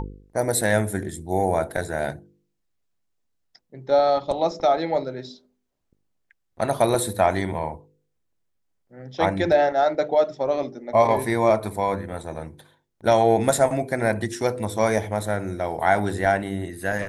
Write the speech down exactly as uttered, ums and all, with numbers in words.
خمس أيام في الأسبوع وهكذا يعني. انت خلصت تعليم ولا لسه؟ أنا خلصت تعليم أهو. عشان كده عن يعني عندك وقت فراغ انك اه في تقري. وقت فاضي مثلا. لو مثلا ممكن اديك شوية نصايح مثلا لو عاوز يعني ازاي